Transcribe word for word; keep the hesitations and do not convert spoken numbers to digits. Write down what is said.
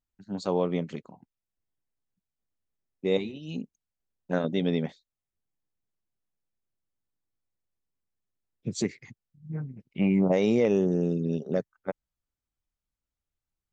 Es un sabor bien rico. De ahí, no, dime, dime. Sí. Y de ahí el, la,